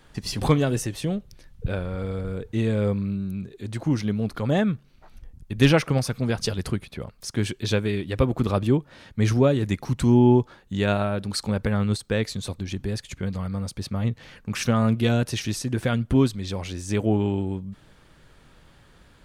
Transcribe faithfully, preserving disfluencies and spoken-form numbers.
Déception. Première déception. Euh, et, euh, et du coup, je les monte quand même. Et déjà, je commence à convertir les trucs, tu vois. Parce que j'avais, il n'y a pas beaucoup de rabios, mais je vois, il y a des couteaux, il y a donc ce qu'on appelle un Auspex, une sorte de G P S que tu peux mettre dans la main d'un Space Marine. Donc je fais un gars, tu sais, je vais essayer de faire une pause, mais genre j'ai zéro,